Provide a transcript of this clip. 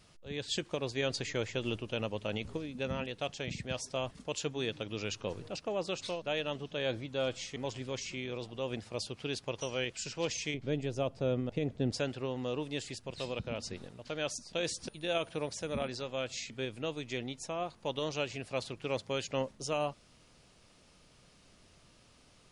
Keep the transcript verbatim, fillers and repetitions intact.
Jest szybko rozwijające się osiedle tutaj na Botaniku i generalnie ta część miasta potrzebuje tak dużej szkoły. Ta szkoła zresztą daje nam tutaj, jak widać, możliwości rozbudowy infrastruktury sportowej. W przyszłości będzie zatem pięknym centrum również i sportowo-rekreacyjnym. Natomiast to jest idea, którą chcemy realizować, by w nowych dzielnicach podążać infrastrukturą społeczną za